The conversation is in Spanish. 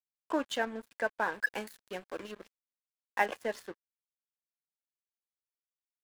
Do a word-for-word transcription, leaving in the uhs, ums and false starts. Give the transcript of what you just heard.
Escucha música punk en su tiempo libre, al ser su